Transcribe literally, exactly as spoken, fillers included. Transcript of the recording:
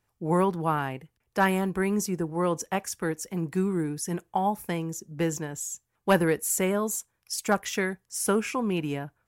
Worldwide, Diane brings you the world's experts and gurus in all things business. Whether it's sales, structure, social media,